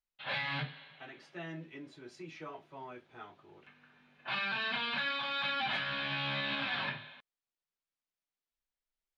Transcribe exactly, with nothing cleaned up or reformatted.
and extend into a C sharp five power chord.